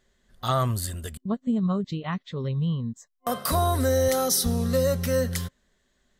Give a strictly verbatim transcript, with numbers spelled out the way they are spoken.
आम जिंदगी. What the emoji actually means.